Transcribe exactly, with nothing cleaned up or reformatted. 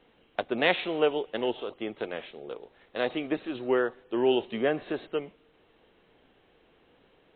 at the national level and also at the international level. And I think this is where the role of the U N system